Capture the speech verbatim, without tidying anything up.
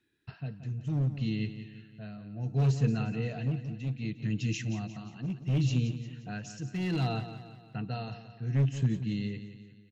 junju ki mogo senare ani puji ki twenje shwa ta ani deji Spain la tanda ryutsu ki